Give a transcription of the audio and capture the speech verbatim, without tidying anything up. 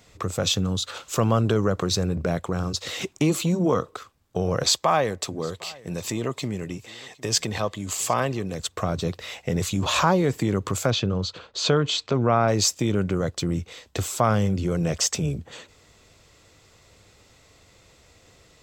professionals from underrepresented backgrounds. If you work or aspire to work in the theater community, this can help you find your next project. And if you hire theater professionals, search the Rise Theater Directory to find your next team.